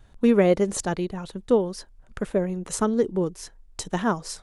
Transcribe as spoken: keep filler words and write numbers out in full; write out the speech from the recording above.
We read and studied out of doors, preferring the sunlit woods to the house.